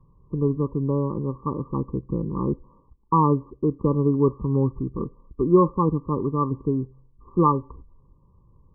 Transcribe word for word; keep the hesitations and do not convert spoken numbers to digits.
the resulting there and your fight or flight kicked in, right? As it generally would for most people. But your fight or flight was obviously flight.